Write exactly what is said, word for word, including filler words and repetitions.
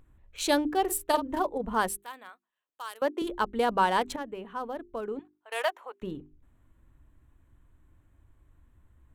शंकर स्तब्ध उभा असताना पार्वती आपल्या बाळाच्या देहावर पडून रडत होती.